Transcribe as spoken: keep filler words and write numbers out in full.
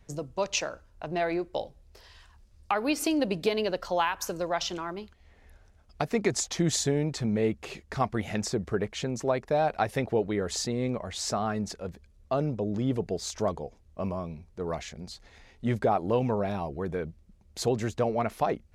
the butcher of Mariupol. Are we seeing the beginning of the collapse of the Russian army? I think it's too soon to make comprehensive predictions like that. I think what we are seeing are signs of unbelievable struggle among the Russians. You've got low morale where the soldiers don't want to fight.